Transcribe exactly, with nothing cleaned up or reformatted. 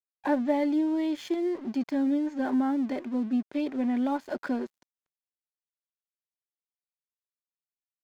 A valuation determines the amount that will be paid when a loss occurs.